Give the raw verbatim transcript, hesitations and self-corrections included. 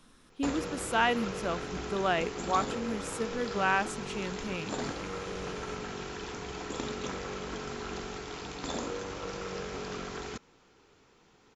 He was beside himself with delight, watching her sip her glass of champagne.